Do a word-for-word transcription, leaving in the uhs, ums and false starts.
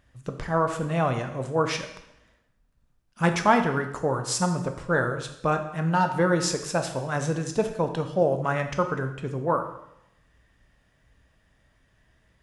the paraphernalia of worship. I try to record some of the prayers, but am not very successful as it is difficult to hold my interpreter to the word.